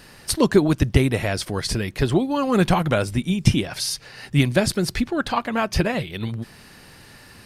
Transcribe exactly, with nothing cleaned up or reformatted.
Let's look at what the data has for us today, because what we want to talk about is the E T Fs, the investments people are talking about today. And